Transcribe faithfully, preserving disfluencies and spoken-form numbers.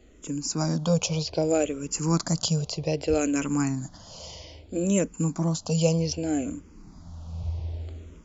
чем свою дочь разговаривать. Вот какие у тебя дела, нормально. Нет, ну просто я не знаю.